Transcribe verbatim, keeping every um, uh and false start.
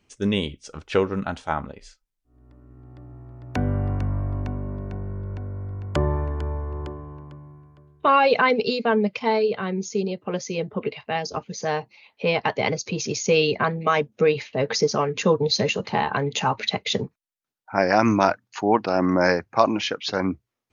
to the needs of children and families. Hi, I'm Evan McKay. I'm Senior Policy and Public Affairs Officer here at the N S P C C, and my brief focuses on children's social care and child protection. Hi, I'm Matt Ford. I'm uh, Partnerships and